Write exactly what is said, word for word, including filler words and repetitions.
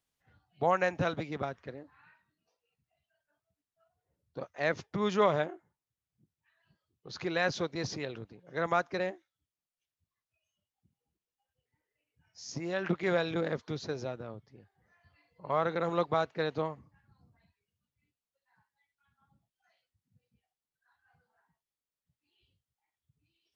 Bond enthalpy की बात करें तो एफ टू जो है उसकी लेस होती है सी एल टू की। अगर हम बात करें सी एल टू की वैल्यू एफ टू से ज्यादा होती है, और अगर हम लोग बात करें तो